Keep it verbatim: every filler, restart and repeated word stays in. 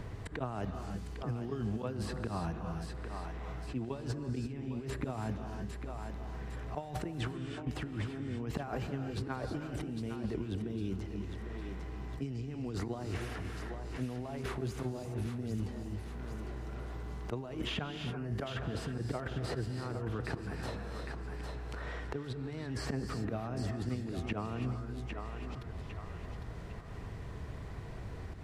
God, and the Word was God. He was in the beginning with God. All things were made through him, and without him was not anything made that was made. In him was life, and the life was the light of men. The light shines in the darkness, and the darkness has not overcome it. There was a man sent from God whose name was John.